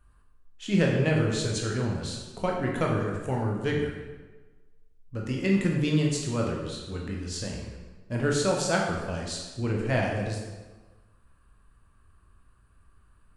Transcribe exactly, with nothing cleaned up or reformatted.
She had never, since her illness, quite recovered her former vigor, but the inconvenience to others would be the same, and her self-sacrifice would have had as